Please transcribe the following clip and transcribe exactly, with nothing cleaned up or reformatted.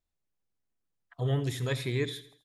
Ama onun dışında şehir